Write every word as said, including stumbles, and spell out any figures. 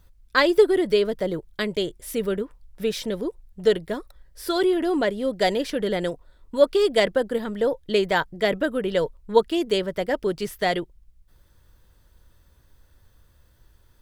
ఐదుగురు దేవతలు అంటే శివుడు, విష్ణువు, దుర్గ, సూర్యుడు మరియు గణేశుడులను ఒకే గర్భగృహంలో లేదా గర్భగుడిలో ఒకే దేవతగా పూజిస్తారు.